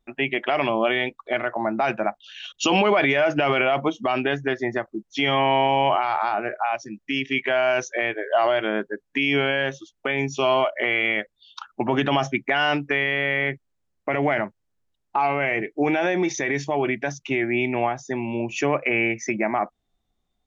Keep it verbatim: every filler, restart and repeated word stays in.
y que claro, no dudaría en, en recomendártela. Son muy variadas, la verdad, pues van desde ciencia ficción a, a, a científicas, eh, a ver, detectives, suspenso, eh, un poquito más picante, pero bueno. A ver, una de mis series favoritas que vi no hace mucho eh, se llama